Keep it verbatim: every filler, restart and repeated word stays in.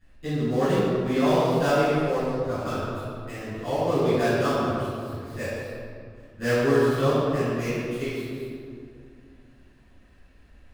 In the morning, we all sallied forth to hunt, and although we had not much success, there were some and many chases.